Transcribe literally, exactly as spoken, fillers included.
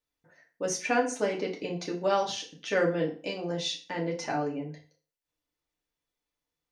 was translated into Welsh, German, English and Italian.